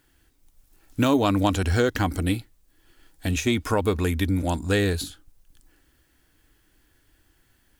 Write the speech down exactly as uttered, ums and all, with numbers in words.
No one wanted her company, and she probably didn't want theirs.